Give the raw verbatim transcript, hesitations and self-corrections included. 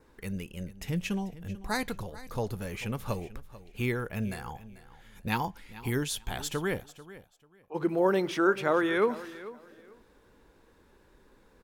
in the intentional and practical cultivation of hope here and now. Now, here's Pastor Rick. Well, good morning, church. How are you?